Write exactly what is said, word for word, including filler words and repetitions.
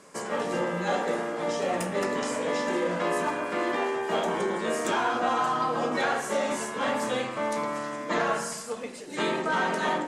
Lieb an